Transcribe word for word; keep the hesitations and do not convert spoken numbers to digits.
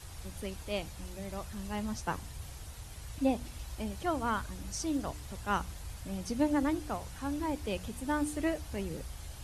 についていろいろ考えました。で、えー、今日はあの進路とか、えー、自分が何かを考えて決断するという